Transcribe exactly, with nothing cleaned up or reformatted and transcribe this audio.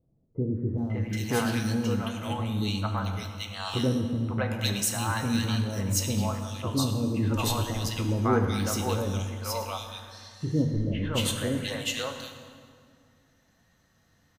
terrificare intorno a noi la pandemia, problemi sanitari, intenzioni di morte, ci sono cose che si occupano, il lavoro che si trova, ci sono problemi, certo.